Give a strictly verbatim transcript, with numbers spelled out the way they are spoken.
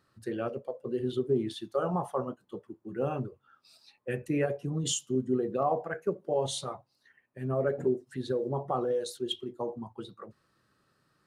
no telhado para poder resolver isso. Então, é uma forma que eu estou procurando, é ter aqui um estúdio legal para que eu possa, é, na hora que eu fizer alguma palestra, explicar alguma coisa para